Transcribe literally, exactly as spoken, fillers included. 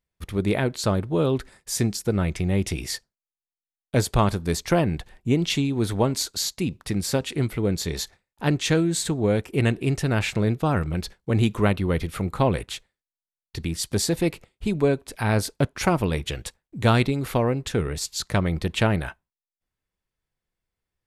with the outside world since the nineteen eighties. As part of this trend, Yin Qi was once steeped in such influences and chose to work in an international environment when he graduated from college. To be specific, he worked as a travel agent, guiding foreign tourists coming to China.